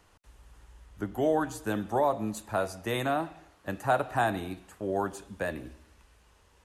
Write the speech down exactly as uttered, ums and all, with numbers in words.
The gorge then broadens past Dana and Tatopani towards Beni.